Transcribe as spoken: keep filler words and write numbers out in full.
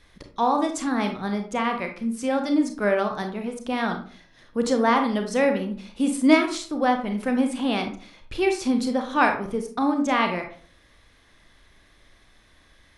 all the time on a dagger concealed in his girdle under his gown, which Aladdin observing, he snatched the weapon from his hand, pierced him to the heart with his own dagger,